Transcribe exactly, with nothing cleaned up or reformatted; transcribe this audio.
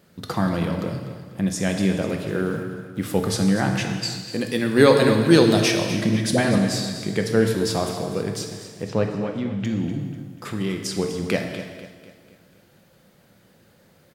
karma yoga, and it's the idea that like you're you focus on your actions in, in a real in a real nutshell. You can expand on this; it gets very philosophical, but it's it's like what you do creates what you get.